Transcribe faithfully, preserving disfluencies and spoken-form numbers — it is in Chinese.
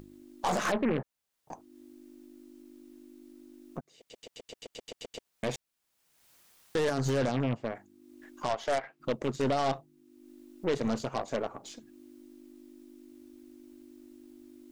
好像还是没有。这样只有两种事儿，好事儿和不知道为什么是好事的好事。